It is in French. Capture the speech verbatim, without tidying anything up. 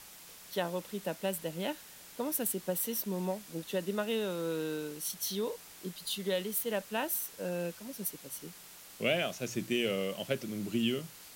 qui a repris ta place derrière. Comment ça s'est passé ce moment? Donc tu as démarré euh, C T O et puis tu lui as laissé la place. Euh, comment ça s'est passé? Ouais, alors ça c'était euh, en fait donc Brieux.